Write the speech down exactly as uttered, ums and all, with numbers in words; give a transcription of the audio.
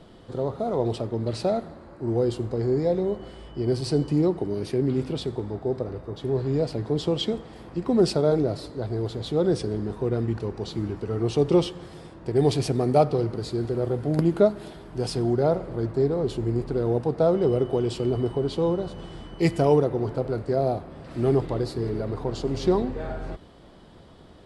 Trabajar, vamos a conversar, Uruguay es un país de diálogo y en ese sentido, como decía el ministro, se convocó para los próximos días al consorcio y comenzarán las, las negociaciones en el mejor ámbito posible. Pero nosotros tenemos ese mandato del presidente de la República de asegurar, reitero, el suministro de agua potable, ver cuáles son las mejores obras. Esta obra, como está planteada, no nos parece la mejor solución.